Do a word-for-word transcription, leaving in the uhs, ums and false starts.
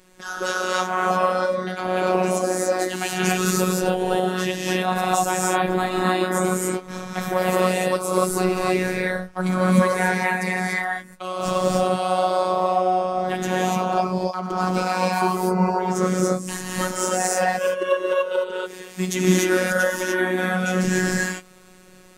Did you